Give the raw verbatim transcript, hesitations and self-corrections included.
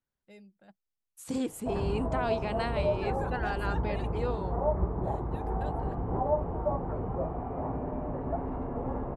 sesenta. sesenta, oigan a esta, la perdió. Yo creo que